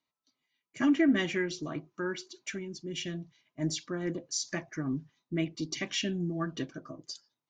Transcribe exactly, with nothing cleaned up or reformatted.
Countermeasures like burst transmission and spread spectrum make detection more difficult.